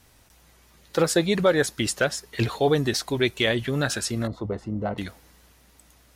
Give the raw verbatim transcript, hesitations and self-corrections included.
Tras seguir varias pistas, el joven descubre que hay un asesino en su vecindario.